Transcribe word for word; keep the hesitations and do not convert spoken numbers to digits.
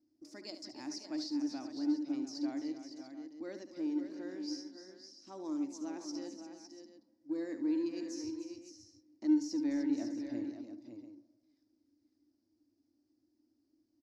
Forget to ask questions about when the pain started, where the pain occurs, how long it's lasted, where it radiates, and the severity of the pain.